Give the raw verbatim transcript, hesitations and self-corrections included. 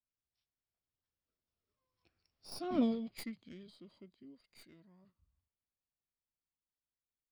салон чудес заходил вчера.